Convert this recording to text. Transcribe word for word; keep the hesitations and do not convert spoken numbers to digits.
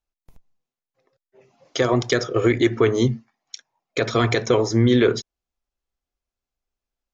quarante-quatre rue Epoigny, quatre-vingt-quatorze mille